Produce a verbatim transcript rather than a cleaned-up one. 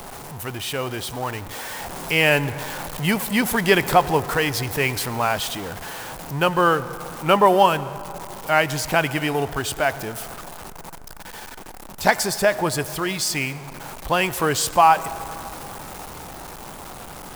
for the show this morning. And you you forget a couple of crazy things from last year. Number number one, I just kind of give you a little perspective. Texas Tech was a three seed playing for a spot